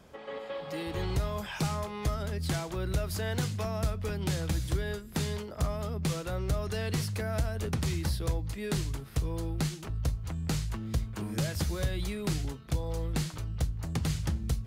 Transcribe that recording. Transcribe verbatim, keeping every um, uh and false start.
Didn't know how much I would love Santa Barbara, never driven up, but I know that it's gotta be so beautiful. That's where you were born.